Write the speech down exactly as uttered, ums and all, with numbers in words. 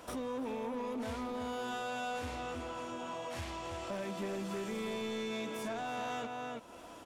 خونم اگه بری